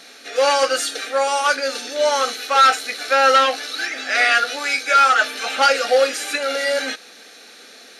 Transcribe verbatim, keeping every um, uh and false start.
Well, this frog is one feisty fellow, and we gotta hoist him in.